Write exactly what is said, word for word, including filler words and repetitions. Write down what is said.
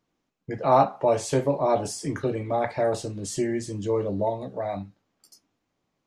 With art by several artists including Mark Harrison, the series enjoyed a long run.